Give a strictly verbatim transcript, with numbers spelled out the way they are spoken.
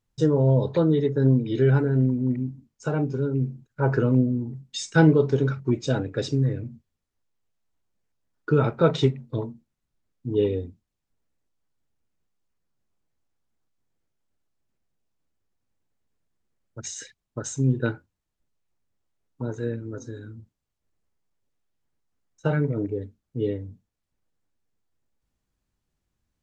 이제 뭐 어떤 일이든 일을 하는 사람들은 다 그런 비슷한 것들은 갖고 있지 않을까 싶네요. 그 아까 기, 어, 예, 맞, 맞습니다. 맞아요, 맞아요. 사람 관계, 예.